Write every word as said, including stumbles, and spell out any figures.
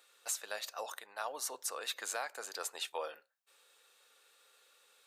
das vielleicht auch genauso zu euch gesagt, dass sie das nicht wollen.